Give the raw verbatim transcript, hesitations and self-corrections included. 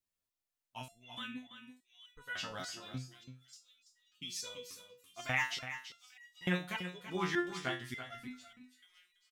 of one professional wrestling piece of, of action. You know, kind of, what was your perspective?